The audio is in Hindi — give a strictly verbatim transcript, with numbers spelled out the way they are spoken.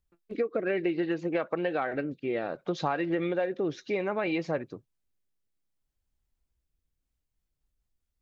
क्यों कर रहे हैं डीजे? जैसे कि अपन ने गार्डन किया तो सारी जिम्मेदारी तो उसकी है ना भाई, ये सारी तो।